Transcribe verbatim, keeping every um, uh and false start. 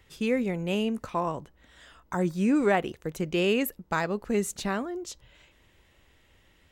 hear your name called. Are you ready for today's Bible quiz challenge?